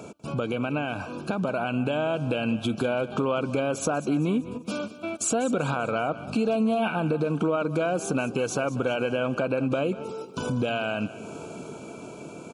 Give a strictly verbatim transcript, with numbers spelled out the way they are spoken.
Bagaimana kabar Anda dan juga keluarga saat ini? Saya berharap kiranya Anda dan keluarga senantiasa berada dalam keadaan baik dan